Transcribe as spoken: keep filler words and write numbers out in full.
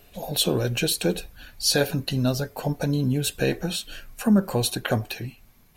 Also registered seventeen other company newspapers from across the country.